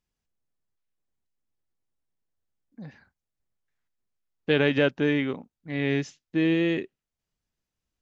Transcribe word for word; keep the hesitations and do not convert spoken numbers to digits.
Pero ahí ya te digo, este,